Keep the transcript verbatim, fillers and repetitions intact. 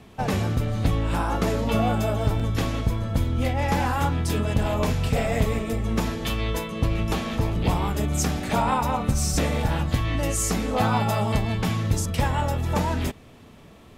Hollywood, yeah, I'm doing okay. I wanted to call to say I miss you all.